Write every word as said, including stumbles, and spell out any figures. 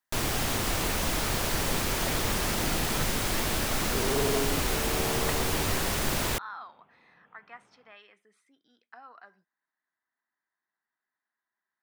Oh, our guest today is the C E O of